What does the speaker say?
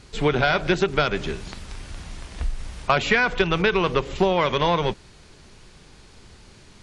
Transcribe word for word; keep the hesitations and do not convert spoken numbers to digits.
would have disadvantages. A shaft in the middle of the floor of an automobile